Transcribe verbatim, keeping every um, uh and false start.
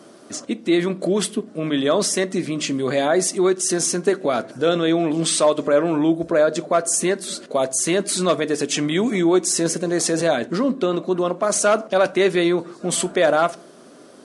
E teve um custo um milhão cento e vinte mil reais e oitocentos e sessenta e quatro, dando aí um, um saldo para ela, um lucro para ela de quatrocentos, quatrocentos e noventa e sete mil e oitocentos e setenta e seis reais. Juntando com o do ano passado, ela teve aí um, um superávit